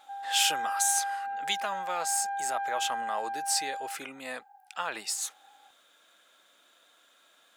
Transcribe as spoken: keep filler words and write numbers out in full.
Szymas. Witam Was i zapraszam na audycję o filmie Alice.